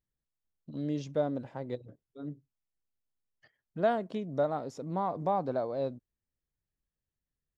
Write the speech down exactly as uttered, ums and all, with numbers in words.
مش بعمل حاجة. لا أكيد بلعب س- مع- بعض الأوقات.